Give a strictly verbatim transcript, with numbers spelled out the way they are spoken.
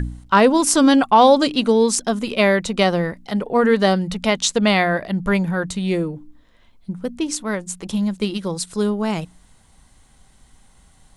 I will summon all the eagles of the air together and order them to catch the mare and bring her to you." And with these words, the king of the eagles flew away.